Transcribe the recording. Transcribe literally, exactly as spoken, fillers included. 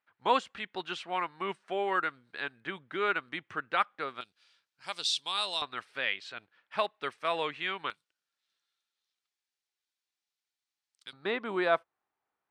Most people just want to move forward and, and do good and be productive and have a smile on their face and help their fellow human. And maybe we have